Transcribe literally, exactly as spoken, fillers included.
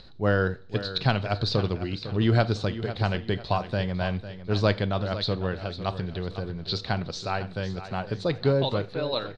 where it's kind of episode of the week, where you have this like big, kind of big plot thing, and then there's like another episode where it has nothing to do with it, and it's just kind of a side thing that's not. It's like good, but filler.